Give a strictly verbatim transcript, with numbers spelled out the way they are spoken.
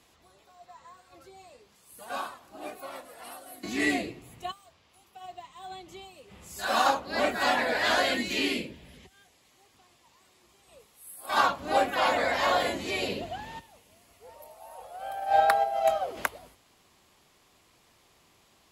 Stop wood fiber L N G! Stop wood fiber L N G! Stop wood fiber L N G! Stop wood fiber L N G!